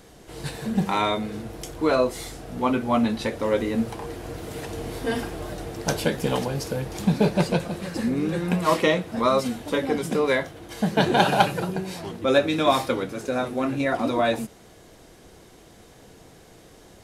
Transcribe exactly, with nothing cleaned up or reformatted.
um, who else wanted one and checked already in? I checked in on Wednesday. mm, okay, well, check-in is still there. But let me know afterwards. I still have one here, otherwise...